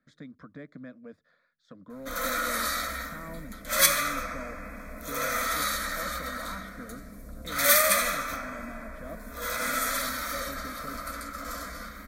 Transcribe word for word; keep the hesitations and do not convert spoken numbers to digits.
interesting predicament with some girls in town and some injuries, so they also lost her in the final matchup.